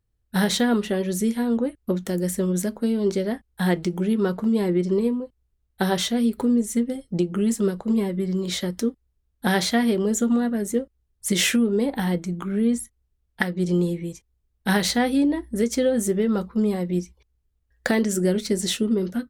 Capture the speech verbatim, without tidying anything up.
Aha shaaha mushanju z'eihangwe obutagasi nibuza kweyongyera aha diguri makumi abiri n'emwe, aha shaaha ikumi zibe degrees makumi abiri n'ishatu, aha shaaha emwe z'omwabazyo zishuume aha degrees abiri n'ibiri, aha shaaha ina z'ekiro zibe makumi abiri kandi zigaruke zishuume mpaka